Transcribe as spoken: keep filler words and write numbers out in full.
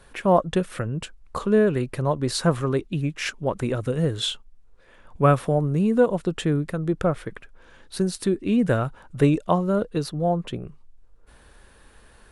chart different clearly cannot be severally each what the other is. Wherefore neither of the two can be perfect, since to either the other is wanting.